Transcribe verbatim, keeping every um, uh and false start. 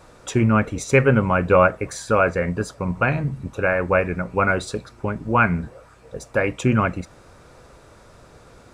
two ninety-seven of my diet, exercise and discipline plan, and today I weighed in at one oh six point one. That's day two ninety-seven.